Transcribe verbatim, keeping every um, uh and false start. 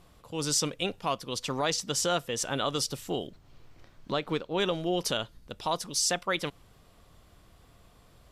causes some ink particles to rise to the surface and others to fall. Like with oil and water, the particles separate and